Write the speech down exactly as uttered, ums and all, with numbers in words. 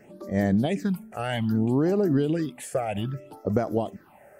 And Nathan, I'm really, really excited about what